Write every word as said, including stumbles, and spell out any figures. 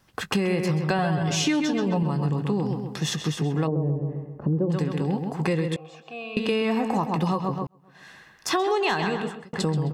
그렇게 잠깐 쉬어주는 것만으로도 불쑥불쑥 올라오는 감정들도 고개를 좀 숙이게 할 것 같기도 하고, 창문이 아니어도 좋겠죠. 뭐